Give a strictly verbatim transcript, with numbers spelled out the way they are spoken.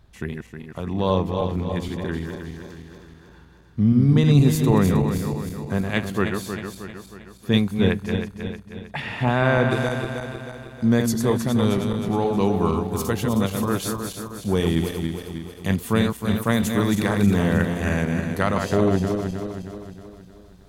I love alternate history theory. Many historians and experts think that had Mexico kind of rolled over, especially on that first wave, and France, and France really got in there and got a hold